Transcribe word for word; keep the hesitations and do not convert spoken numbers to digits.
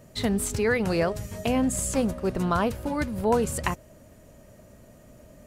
steering wheel, and sync with My Ford voice.